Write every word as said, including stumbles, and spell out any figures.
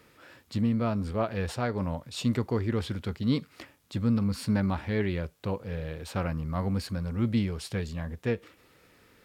ジミー・バーンズは、えー、最後の新曲を披露するときに自分の娘マヘリアと、えー、さらに孫娘のルビーをステージに上げて